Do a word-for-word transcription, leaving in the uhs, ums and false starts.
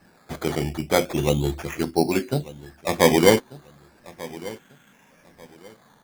que les entitats de l'administració pública afavoreixen